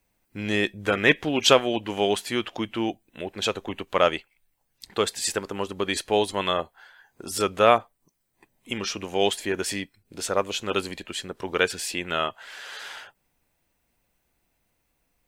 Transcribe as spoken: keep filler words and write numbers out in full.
не, да не получава удоволствие от, които, от нещата, които прави. Тоест, системата може да бъде използвана за да имаш удоволствие, да, си, да се радваш на развитието си, на прогреса си, на